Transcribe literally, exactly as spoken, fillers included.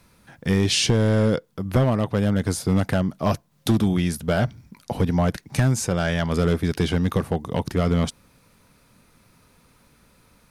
És uh, be vannak, vagy emlékeztető nekem a Todoist-be, hogy majd canceleljem az előfizetés, hogy mikor fog aktiválni, most